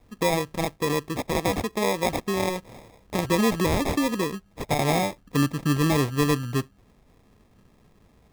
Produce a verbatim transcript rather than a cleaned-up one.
To je tinnitus, protože to je vlastně každému z nás někdy. Stále tinnitus můžeme rozdělit do